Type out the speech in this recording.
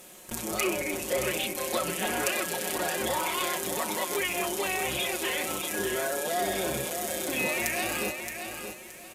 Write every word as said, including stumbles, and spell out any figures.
Where is it?